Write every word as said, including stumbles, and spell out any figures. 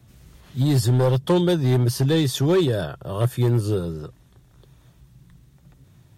Yezmer Tom ad yemmeslay s waya ɣef yinẓad.